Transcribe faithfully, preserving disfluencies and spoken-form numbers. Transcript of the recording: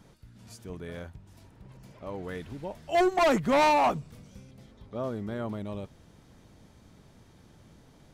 Still there. Oh, wait. Who bought? Oh my god! Well, he may or may not have